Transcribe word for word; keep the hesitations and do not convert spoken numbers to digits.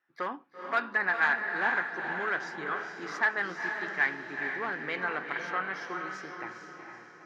pot denegar la reformulació i s'ha de notificar individualment a la persona sol·licitant.